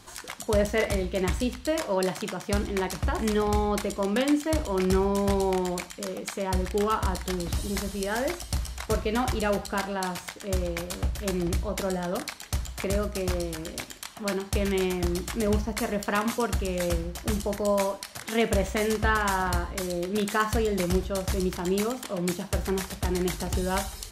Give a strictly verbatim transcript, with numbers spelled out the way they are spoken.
puede ser el que naciste o la situación en la que estás no te convence o no eh, se adecua a tus necesidades, ¿por qué no ir a buscarlas eh, en otro lado? Creo que, bueno, que me, me gusta este refrán porque un poco representa eh, mi caso y el de muchos de mis amigos o muchas personas que están en esta ciudad